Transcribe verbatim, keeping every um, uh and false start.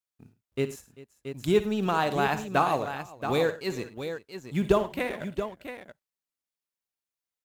It's, it's, it's give me my give last me dollar. My last dollar. Where is it? Where is it? You don't care. You don't care.